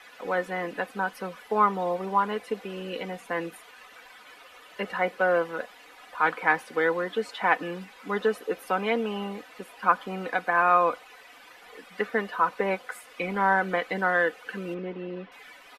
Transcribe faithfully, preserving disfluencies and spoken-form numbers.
wasn't, that's not so formal. We want it to be, in a sense, a type of podcast where we're just chatting. We're just, it's Sonia and me just talking about different topics in our in our community,